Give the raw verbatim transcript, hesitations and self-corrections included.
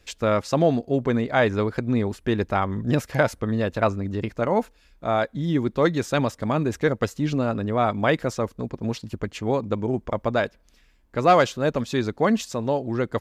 что в самом OpenAI за выходные успели там несколько раз поменять разных директоров, и в итоге Сэма с командой скоропостижно наняла Microsoft, ну, потому что, типа, чего добру пропадать. Казалось, что на этом все и закончится, но уже ко